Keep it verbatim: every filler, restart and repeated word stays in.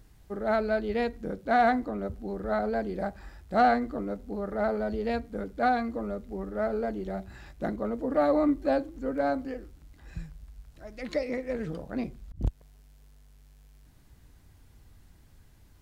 Purra la liretto tan con la purra la lira tan con la purra la liretto tan con la purra la lira tan con la purra un pezzo durante el que es lo que